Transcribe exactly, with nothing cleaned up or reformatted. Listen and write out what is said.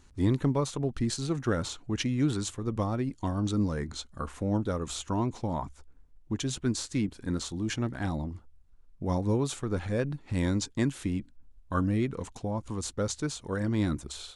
The incombustible pieces of dress which he uses for the body, arms, and legs are formed out of strong cloth, which has been steeped in a solution of alum, while those for the head, hands, and feet are made of cloth of asbestos or amianthus.